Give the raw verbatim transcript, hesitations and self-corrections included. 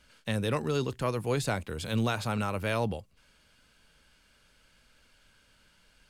And they don't really look to other voice actors unless I'm not available.